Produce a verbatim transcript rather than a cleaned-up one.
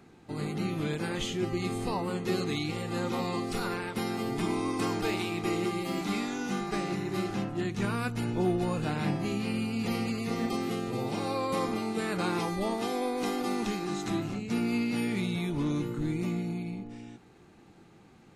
Only knew when I should be falling till the end of all time. Ooh, baby, you, baby, you got what I need. All that I want is to hear you agree.